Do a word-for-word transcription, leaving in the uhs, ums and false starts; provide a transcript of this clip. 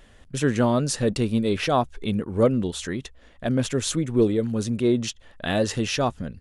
Mister Johns had taken a shop in Rundle Street, and Mister Sweetwilliam was engaged as his shopman.